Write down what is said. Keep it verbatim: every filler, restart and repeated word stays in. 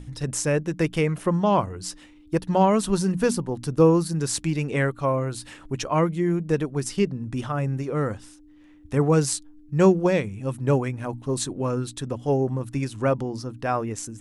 had said that they came from Mars, yet Mars was invisible to those in the speeding air cars, which argued that it was hidden behind the Earth. There was no way of knowing how close it was to the home of these rebels of Dalius'